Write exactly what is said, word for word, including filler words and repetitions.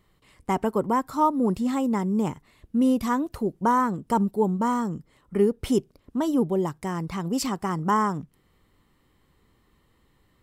แต่ปรากฏว่าข้อมูลที่ให้นั้นเนี่ยมีทั้งถูกบ้างกำกวมบ้างหรือผิดไม่อยู่บนหลักการทางวิชาการบ้าง